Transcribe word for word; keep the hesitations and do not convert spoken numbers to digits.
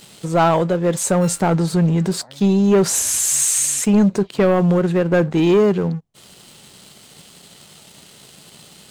casal da versão Estados Unidos, que eu sinto que é o amor verdadeiro.